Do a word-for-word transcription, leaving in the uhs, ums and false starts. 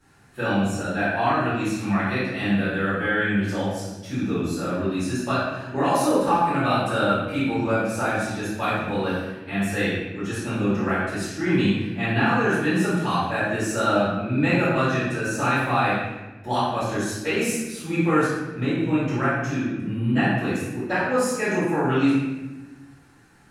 films uh, that are released to market, and uh, there are varying results to those uh, releases. But we're also talking about uh, people who have decided to just bite the bullet and say, we're just going to go direct to streaming. And now there's been some talk that this uh, mega budget uh, sci-fi blockbuster Space Sweepers may be going direct to Netflix. That was scheduled for release